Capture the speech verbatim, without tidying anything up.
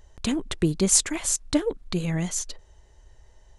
Don't be distressed, don't, dearest.